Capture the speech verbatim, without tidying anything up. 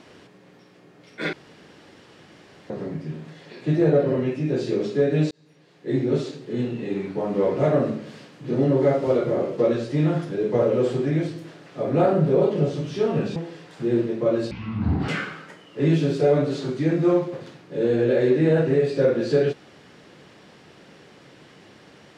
¿Qué tierra prometida si ustedes, ellos, en, en, cuando hablaron de un lugar para, para Palestina, para los judíos, hablaron de otras opciones de, de Palestina? Ellos estaban discutiendo eh, la idea de establecer